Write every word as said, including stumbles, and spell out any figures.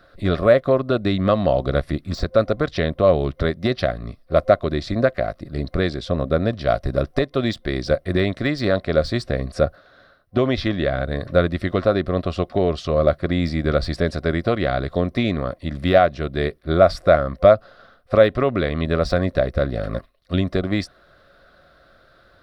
il record dei mammografi, il settanta per cento ha oltre dieci anni. L'attacco dei sindacati, le imprese sono danneggiate dal tetto di spesa ed è in crisi anche l'assistenza domiciliare. Dalle difficoltà dei pronto soccorso alla crisi dell'assistenza territoriale continua il viaggio della Stampa fra i problemi della sanità italiana. L'intervista